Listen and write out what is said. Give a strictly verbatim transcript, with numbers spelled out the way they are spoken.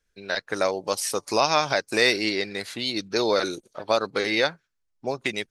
انك لو بصيت لها هتلاقي ان في دول غربية ممكن